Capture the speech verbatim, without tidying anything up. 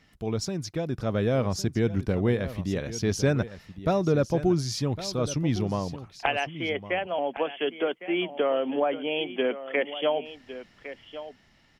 Pour le syndicat des travailleurs en C P E de l'Outaouais affilié à la C S N, parle de la proposition qui sera soumise aux membres. À la C S N, on va se doter d'un moyen de pression